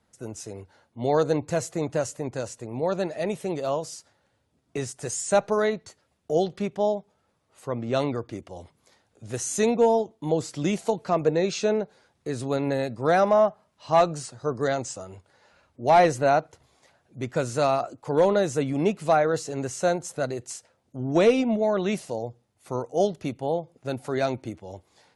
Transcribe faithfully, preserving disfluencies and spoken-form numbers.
distancing, more than testing, testing, testing, more than anything else, is to separate old people from younger people. The single most lethal combination is when uh, grandma hugs her grandson. Why is that? Because uh, corona is a unique virus in the sense that it's way more lethal for old people than for young people.